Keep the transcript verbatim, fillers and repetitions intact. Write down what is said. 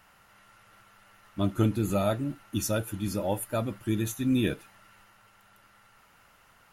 Man könnte sagen, ich sei für diese Aufgabe prädestiniert.